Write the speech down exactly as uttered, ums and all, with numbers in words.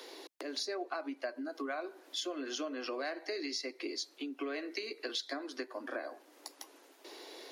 El seu hàbitat natural són les zones obertes i seques, incloent-hi els camps de conreu.